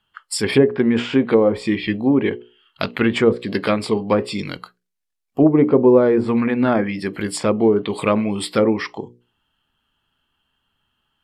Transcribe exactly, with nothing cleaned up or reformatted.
с эффектами шика во всей фигуре, от прически до концов ботинок. Публика была изумлена, видя пред собой эту хромую старушку.